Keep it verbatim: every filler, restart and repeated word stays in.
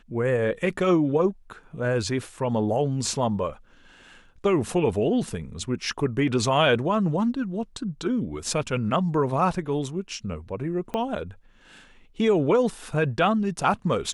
where echo woke as if from a long slumber. Though full of all things which could be desired, one wondered what to do with such a number of articles which nobody required. Here wealth had done its utmost